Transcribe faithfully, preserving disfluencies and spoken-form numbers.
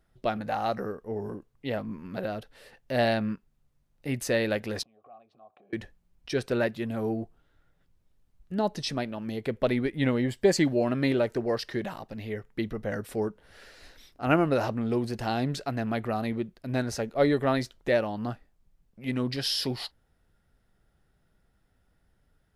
by my dad, or or yeah, my dad, um, he'd say like, listen, your granny's not good, just to let you know. Not that she might not make it, but he, you know, he was basically warning me like the worst could happen here. Be prepared for it. And I remember that happening loads of times. And then my granny would, and then it's like, oh, your granny's dead on now. You know, just so